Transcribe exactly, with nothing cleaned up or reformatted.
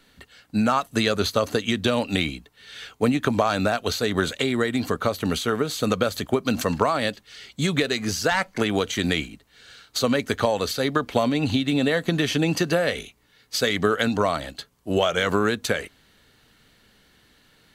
not the other stuff that you don't need. When you combine that with Saber's A rating for customer service and the best equipment from Bryant, you get exactly what you need. So make the call to Saber Plumbing, Heating, and Air Conditioning today. Saber and Bryant, whatever it takes.